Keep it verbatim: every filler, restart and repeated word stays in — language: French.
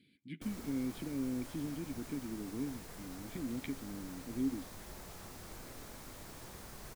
Du coup, euh, sur la saison deux du podcast de Vélo Rose, on a fait une enquête en, en V O deux.